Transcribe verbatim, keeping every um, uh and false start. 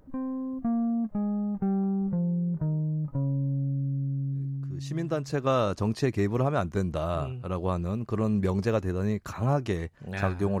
그 시민단체가 정치에 개입을 하면 안 된다라고 음. 하는 그런 명제가 대단히 강하게 작용을